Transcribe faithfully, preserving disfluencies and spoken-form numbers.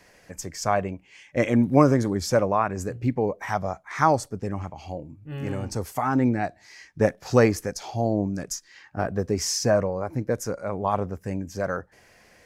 It's exciting. And one of the things that we've said a lot is that people have a house, but they don't have a home, mm. you know, and so finding that that place that's home, that's uh, that they settle, I think that's a, a lot of the things that are